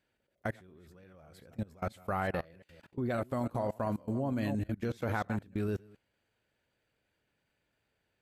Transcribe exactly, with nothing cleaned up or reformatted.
actually it was later last year, I think it was last Friday, we got a phone call from a woman who just so happened to be listening